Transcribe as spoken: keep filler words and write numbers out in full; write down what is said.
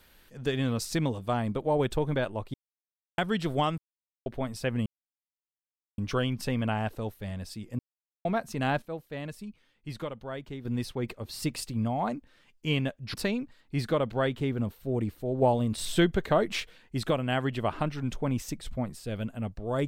in a similar vein, but while we're talking about Lockie, average of one four point seven in Dream Team and A F L Fantasy. And formats in A F L Fantasy, he's got a break-even this week of sixty-nine. In Dream Team, he's got a break-even of forty-four, while in Supercoach, he's got an average of one twenty-six point seven and a break